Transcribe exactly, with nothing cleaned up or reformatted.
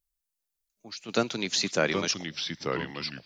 Um estudante universitário, um estudante mas, universitário mas